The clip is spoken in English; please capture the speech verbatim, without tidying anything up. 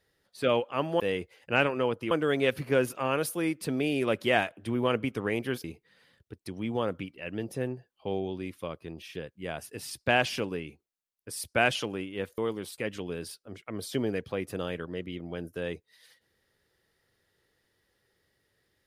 So I'm wondering, and I don't know what the wondering if, because honestly, to me, like, yeah, do we want to beat the Rangers? But do we want to beat Edmonton? Holy fucking shit. Yes. Especially, especially if the Oilers' schedule is, I'm, I'm assuming they play tonight or maybe even Wednesday.